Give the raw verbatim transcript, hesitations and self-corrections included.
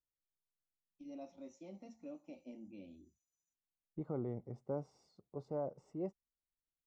Y de las recientes, creo que Endgame. Híjole, estás, o sea, sí es